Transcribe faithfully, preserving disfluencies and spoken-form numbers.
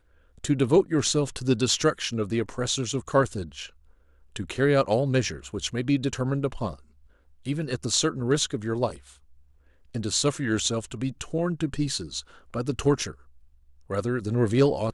to devote yourself to the destruction of the oppressors of Carthage, to carry out all measures which may be determined upon, even at the certain risk of your life, and to suffer yourself to be torn to pieces by the torture, rather than reveal aught